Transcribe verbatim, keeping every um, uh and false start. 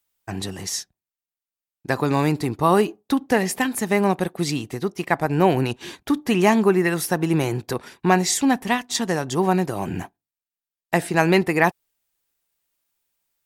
Angeles. Da quel momento in poi tutte le stanze vengono perquisite, tutti i capannoni, tutti gli angoli dello stabilimento, ma nessuna traccia della giovane donna. È finalmente grazie